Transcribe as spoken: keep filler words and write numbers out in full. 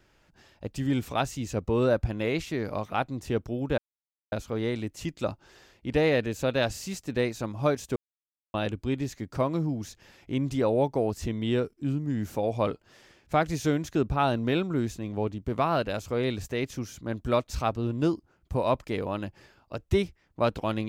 at de ville frasige sig både apanage og retten til at bruge deres royale titler. I dag er det så deres sidste dag som højtstående af det britiske kongehus, inden de overgår til mere ydmyge forhold. Faktisk ønskede parret en mellemløsning, hvor de bevarede deres royale status, men blot trappede ned på opgaverne. Og det var dronning